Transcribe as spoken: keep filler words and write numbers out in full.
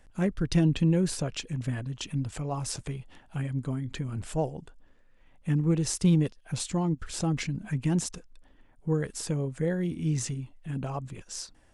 I pretend to no such advantage in the philosophy I am going to unfold, and would esteem it a strong presumption against it, were it so very easy and obvious.